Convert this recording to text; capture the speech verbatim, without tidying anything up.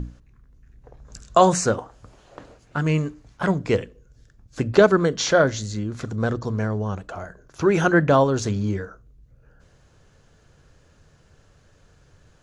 Also, I mean, I don't get it. The government charges you for the medical marijuana card. three hundred dollars a year.